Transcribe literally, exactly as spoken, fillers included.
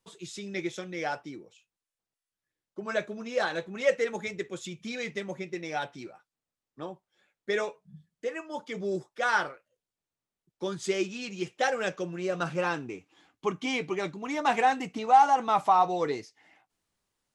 y signos que son negativos. Como la comunidad. En la comunidad tenemos gente positiva y tenemos gente negativa, ¿no? Pero tenemos que buscar, conseguir y estar en una comunidad más grande. ¿Por qué? Porque la comunidad más grande te va a dar más favores.